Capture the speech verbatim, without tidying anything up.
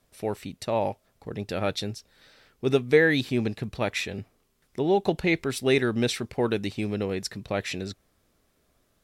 four feet tall, according to Hutchins, with a very human complexion. The local papers later misreported the humanoid's complexion as